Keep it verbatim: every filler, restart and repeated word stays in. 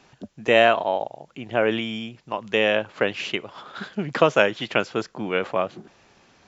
there or inherently not there friendship because I actually transfer school very fast